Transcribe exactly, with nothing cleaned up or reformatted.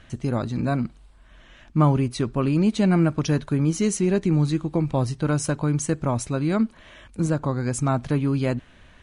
rođendan. Mauricio Polini će nam na početku emisije svirati muziku kompozitora sa kojim se proslavio, za koga ga smatraju jednim